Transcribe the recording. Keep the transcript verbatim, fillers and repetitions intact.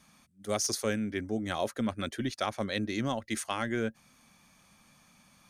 du hast das vorhin den Bogen ja aufgemacht, natürlich darf am Ende immer auch die Frage